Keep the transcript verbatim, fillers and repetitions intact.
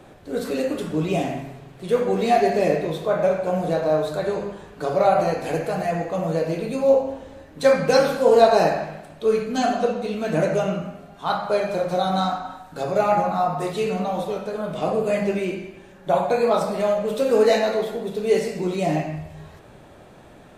तो इसके लिए कुछ गोलियां हैं कि जो गोलियां देते हैं तो उसका डर कम हो जाता है, उसका जो घबराहट है, धड़कन है, वो कम हो जाती है। क्योंकि वो जब डर उसको हो जाता है तो इतना मतलब दिल में धड़कन, हाथ पैर थरथराना, घबराहट होना, बेचैन होना, उसको लगता है कि मैं भागू कहीं तो भी डॉक्टर के पास में जाऊं, कुछ तो भी हो जाएगा। तो उसको कुछ तो भी ऐसी गोलियां हैं